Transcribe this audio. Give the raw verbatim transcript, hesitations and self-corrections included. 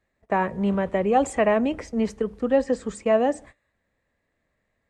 ni materials ceràmics ni estructures associades